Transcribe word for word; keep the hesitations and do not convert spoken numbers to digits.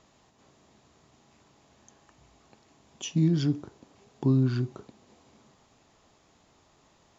чижик пыжик